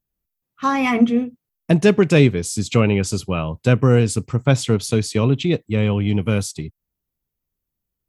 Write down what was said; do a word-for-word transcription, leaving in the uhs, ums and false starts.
Hi, Andrew. And Deborah Davis is joining us as well. Deborah is a professor of sociology at Yale University.